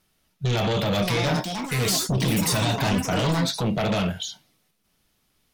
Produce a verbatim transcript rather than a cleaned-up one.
La bota vaquera és utilitzada tant per homes com per dones.